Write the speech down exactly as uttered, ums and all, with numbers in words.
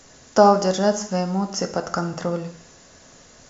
дал держать свои эмоции под контролем